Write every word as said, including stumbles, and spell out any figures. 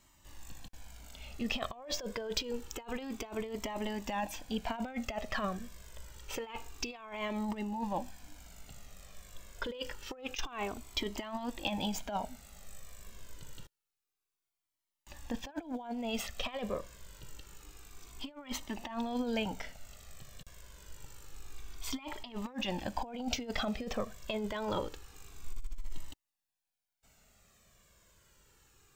You can also go to w w w dot e pubber dot com, select D R M removal. Click Free Trial to download and install. The third one is Calibre. Here is the download link. Select a version according to your computer and download.